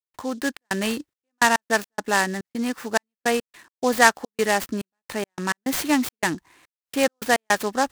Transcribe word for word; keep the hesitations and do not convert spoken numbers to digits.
खौ दोननानै बेमार आजार जाब्ला नोंसोरनि खुगानिफ्राय अजा कबिराजनि बाथ्राया मानो सिगां सिगां जे अजाया जब्रा